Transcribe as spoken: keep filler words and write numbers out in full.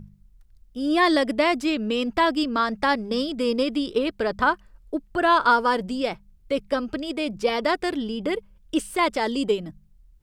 इ'यां लगदा ऐ जे मेह्नता गी मानता नेईं देने दी एह् प्रथा उप्परा आवा 'रदी ऐ ते कंपनी दे जैदातर लीडर इस्सै चाल्ली दे न।